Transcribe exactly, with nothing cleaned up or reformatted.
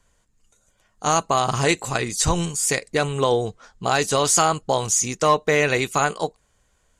阿爸喺葵涌石蔭路買咗三磅士多啤梨返屋